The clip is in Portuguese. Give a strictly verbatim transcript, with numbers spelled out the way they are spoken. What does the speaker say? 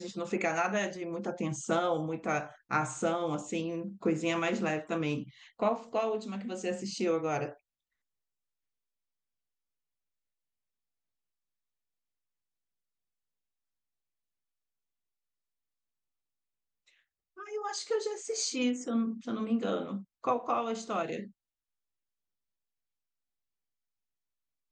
gente não fica nada de muita tensão, muita ação, assim, coisinha mais leve também. Qual, qual a última que você assistiu agora? Ah, eu acho que eu já assisti, se eu, não- se eu não me engano. Qual, qual a história?